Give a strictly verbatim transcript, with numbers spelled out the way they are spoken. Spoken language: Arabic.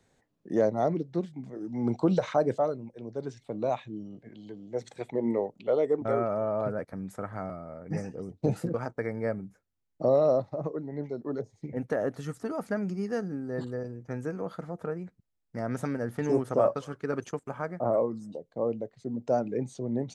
يعني عامل الدور من كل حاجه فعلا، المدرس الفلاح اللي الناس بتخاف منه. لا لا جامد اه قوي. اه آه، لا كان بصراحة جامد قوي، تمثيله حتى كان جامد. اه قلنا نبدا الاولى. انت انت شفت له افلام جديدة اللي تنزل له اخر فترة دي؟ يعني مثلا من شفت، ألفين وسبعتاشر كده بتشوف له حاجة؟ هقول لك هقول لك الفيلم بتاع الانس والنمس